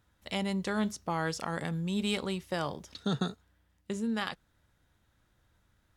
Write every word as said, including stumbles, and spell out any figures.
and endurance bars are immediately filled. Isn't that